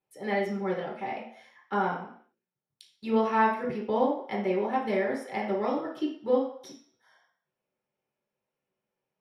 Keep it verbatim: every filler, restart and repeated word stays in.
and that is more than okay. Um, you will have your people, and they will have theirs, and the world will keep will keep